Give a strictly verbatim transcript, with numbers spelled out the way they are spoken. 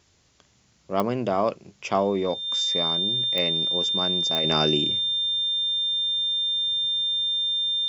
Raman Daud, Chao Yoke San, and Osman Zailani.